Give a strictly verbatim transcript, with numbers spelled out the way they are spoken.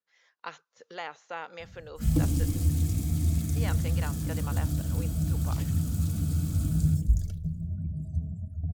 att läsa med förnuft, att egentligen granska det man läser och inte tro på allt.